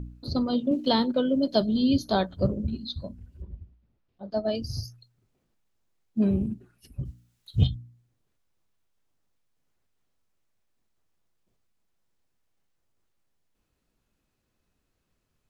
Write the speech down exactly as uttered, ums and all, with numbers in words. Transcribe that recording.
समझ लूं, प्लान कर लूं, मैं तभी स्टार्ट करूंगी इसको, अदरवाइज। हम्म।